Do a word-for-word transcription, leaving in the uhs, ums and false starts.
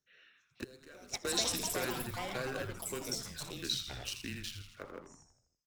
Der gab es beispielsweise den Fall einer protestantischen schwedischen Pfarrerin.